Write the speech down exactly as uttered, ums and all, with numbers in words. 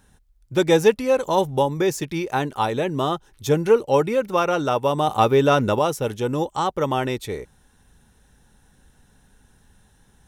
The gazetteer of Bombay city and આઈલેન્ડમાં general ઑડિયર દ્વારા લાવવામાં આવેલા નવા સર્જનો આ પ્રમાણે છે.